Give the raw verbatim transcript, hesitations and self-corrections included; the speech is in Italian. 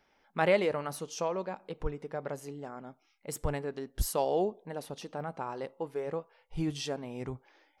Marielle era una sociologa e politica brasiliana, esponente del P S O L nella sua città natale, ovvero Rio de Janeiro,